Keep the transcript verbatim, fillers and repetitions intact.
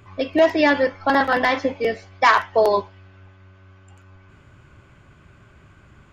The accuracy of the color for nitrogen is doubtful.